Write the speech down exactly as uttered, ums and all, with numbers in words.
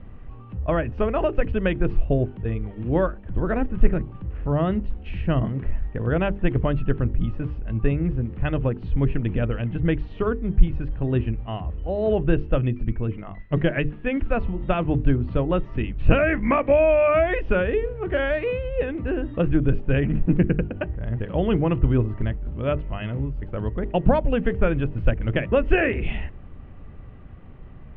All right, so now let's actually make this whole thing work. So we're gonna have to take like front chunk. Okay, we're gonna have to take a bunch of different pieces and things and kind of like smush them together and just make certain pieces collision off. All of this stuff needs to be collision off. Okay, I think that's what that will do. So let's see. Save my boy, save. Okay, and uh, let's do this thing. okay. okay, only one of the wheels is connected, but that's fine. I'll fix that real quick. I'll properly fix that in just a second. Okay, let's see.